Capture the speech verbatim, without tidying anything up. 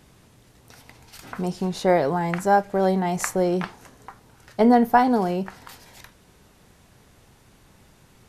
making sure it lines up really nicely. And then finally,